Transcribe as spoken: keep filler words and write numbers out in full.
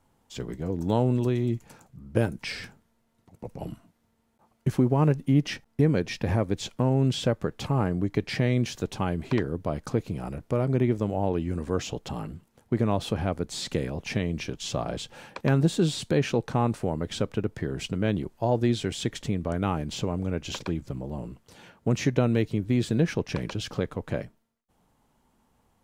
So we go lonely bench. If we wanted each image to have its own separate time, we could change the time here by clicking on it, but I'm going to give them all a universal time. We can also have its scale, change its size. And this is spatial conform, except it appears in the menu. All these are sixteen by nine, so I'm going to just leave them alone. Once you're done making these initial changes, click OK.